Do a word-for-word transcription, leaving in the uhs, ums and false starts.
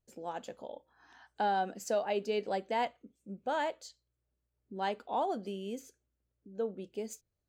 logical. Um, so I did like that, but like all of these, the weakest